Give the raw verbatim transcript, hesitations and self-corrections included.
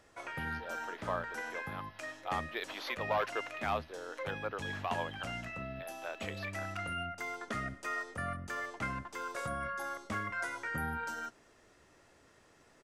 She's uh, pretty far into the field now. Um, if you see the large group of cows, they're, they're literally following her and uh, chasing her.